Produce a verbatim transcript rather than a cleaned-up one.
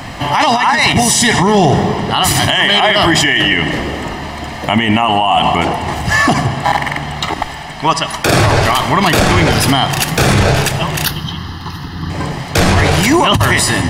I don't like nice. this bullshit rule. I don't, I hey, I appreciate you. I mean, not a lot, but. What's up? Oh God, what am I doing to this map? Are you a person?